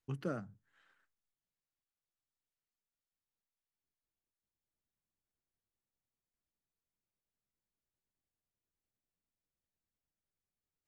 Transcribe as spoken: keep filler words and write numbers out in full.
¿Gusta?